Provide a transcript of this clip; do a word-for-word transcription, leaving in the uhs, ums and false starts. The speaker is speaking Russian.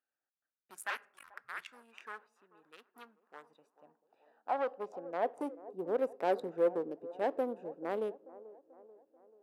Писать начал еще в семилетнем возрасте. А вот в восемнадцать его рассказ уже был напечатан в журнале